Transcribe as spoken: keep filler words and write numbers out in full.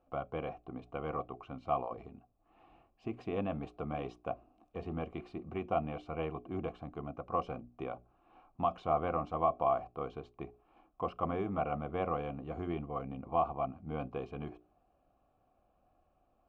perehtymistä verotuksen saloihin. Siksi enemmistö meistä, esimerkiksi Britanniassa reilut yhdeksänkymmentä prosenttia, maksaa veronsa vapaaehtoisesti, koska me ymmärrämme verojen ja hyvinvoinnin vahvan myönteisen yhteyden.